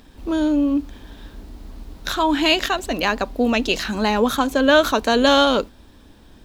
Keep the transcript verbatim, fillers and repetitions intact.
มึงเขาให้คำสัญญากับกูมากี่ครั้งแล้วว่าเขาจะเลิกเขาจะเลิก